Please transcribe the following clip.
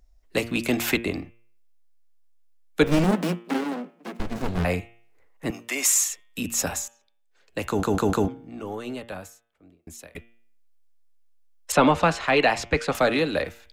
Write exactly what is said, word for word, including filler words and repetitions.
like we can fit in. But we know deep down that is a lie, and this eats us, like a go go go gnawing at us from the inside. Some of us hide aspects of our real life,